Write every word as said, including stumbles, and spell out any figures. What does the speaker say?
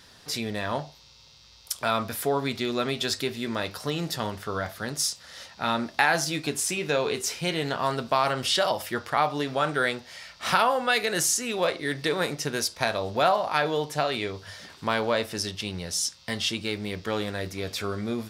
to you now. Um, before we do, let me just give you my clean tone for reference. Um, as you can see though, it's hidden on the bottom shelf. You're probably wondering, how am I going to see what you're doing to this pedal? Well, I will tell you, my wife is a genius, and she gave me a brilliant idea to remove